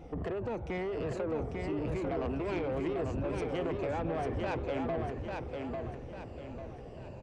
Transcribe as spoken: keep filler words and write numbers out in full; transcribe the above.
Creo que eso lo que significa los nuevos días, no se quiere que vamos a estar en